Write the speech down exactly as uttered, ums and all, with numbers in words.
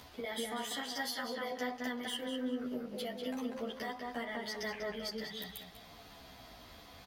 Les forces de seguretat també són un objectiu important per als terroristes.